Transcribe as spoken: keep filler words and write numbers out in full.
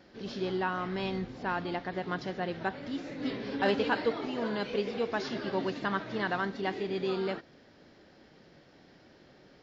della mensa della caserma Cesare Battisti. Avete fatto qui un presidio pacifico questa mattina davanti alla sede del